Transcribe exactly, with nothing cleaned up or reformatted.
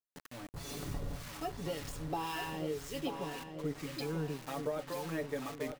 Clip this by Zippy Point. Quick and dirty. I'm Brock Romanek and my big